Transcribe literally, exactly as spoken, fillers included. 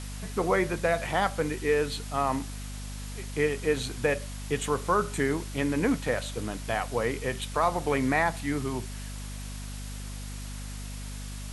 The way that that happened is, um, is that it's referred to in the New Testament that way. It's probably Matthew who